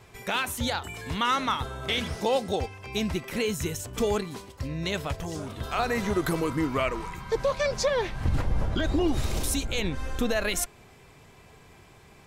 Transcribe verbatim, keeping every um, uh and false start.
Garcia, Mama, and Gogo in the craziest story never told. I need you to come with me right away. The talking chair. Let's move. C N to the rescue.